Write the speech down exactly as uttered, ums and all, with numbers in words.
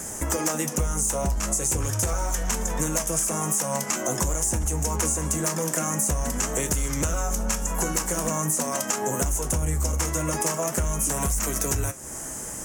Con la dispensa, sei solo te nella tua stanza. Ancora senti un vuoto, senti la mancanza. E di me, quello che avanza, una foto ricordo della tua vacanza. Non ascolto lei.